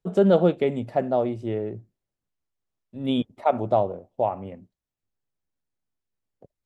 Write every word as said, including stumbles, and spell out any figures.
真的会给你看到一些你看不到的画面。